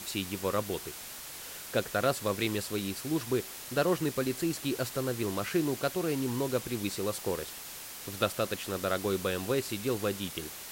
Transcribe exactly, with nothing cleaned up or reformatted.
всей его работы. Как-то раз во время своей службы дорожный полицейский остановил машину, которая немного превысила скорость. В достаточно дорогой бэ эм вэ сидел водитель.